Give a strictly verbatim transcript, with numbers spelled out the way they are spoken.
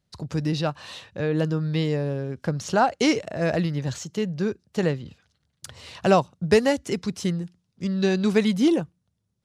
Est-ce qu'on peut déjà euh, la nommer euh, comme cela, et euh, à l'université de Tel Aviv. Alors, Bennett et Poutine, une nouvelle idylle ?